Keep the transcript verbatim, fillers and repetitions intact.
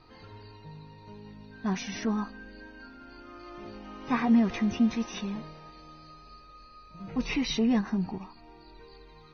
老实说，在还没有成亲之前，我确实怨恨过。